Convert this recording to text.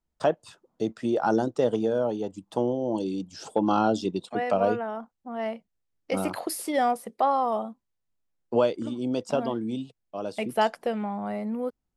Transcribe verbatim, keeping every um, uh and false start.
crêpes et puis à l'intérieur, il y a du thon et du fromage et des trucs Ouais, pareils. voilà, ouais. Et c'est Voilà. croustillant, c'est pas Ouais, ils ils mettent ça dans ouais, l'huile par la suite. exactement, ouais. Nous